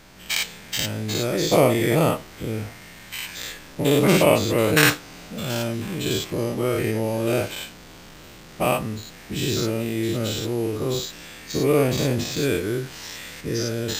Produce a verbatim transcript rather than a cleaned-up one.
And uh, it's hardly up. Uh, all the buttons really. Um, you just weren't working more that button, which is what you use most of all, of course. So what I intend to do is